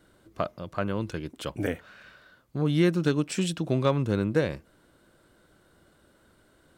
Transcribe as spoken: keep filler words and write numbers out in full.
바, 반영은 되겠죠. 네. 뭐 이해도 되고 취지도 공감은 되는데